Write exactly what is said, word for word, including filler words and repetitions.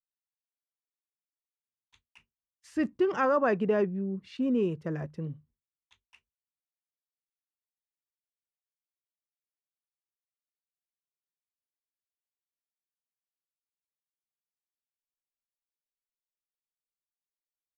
Sittin a raba gida biyu shi ne talatin.